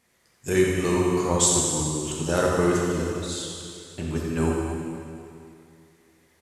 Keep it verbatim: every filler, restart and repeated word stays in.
They blow across the world without a birthplace and with no